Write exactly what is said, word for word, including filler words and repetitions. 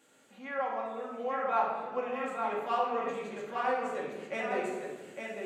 Here I want to learn more about what it is to be a follower of Jesus Christ, and, and they and they